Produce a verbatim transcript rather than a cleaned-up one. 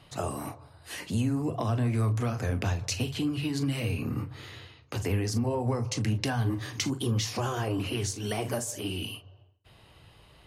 So, you honor your brother by taking his name, but there is more work to be done to enshrine his legacy.